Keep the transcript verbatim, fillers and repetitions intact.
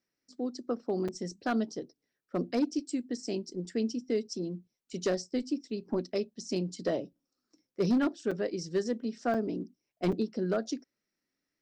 water performance has plummeted from eighty-two percent in twenty thirteen to just thirty-three point eight percent today. The Hinops River is visibly foaming and ecologically